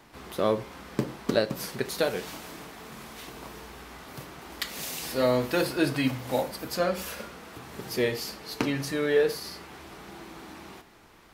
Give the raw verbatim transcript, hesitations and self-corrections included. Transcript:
So let's get started. So this is the box itself. It says SteelSeries.